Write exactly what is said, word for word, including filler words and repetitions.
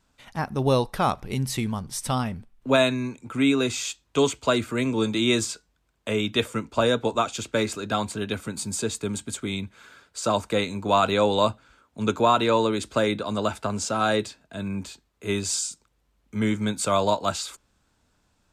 at the World Cup in two months' time. When Grealish does play for England, he is a different player, but that's just basically down to the difference in systems between Southgate and Guardiola. Under Guardiola, he's played on the left-hand side and his movements are a lot less